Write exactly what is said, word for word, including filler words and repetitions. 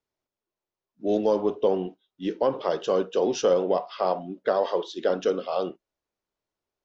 戶外活動宜安排在早上或下午較後時間進行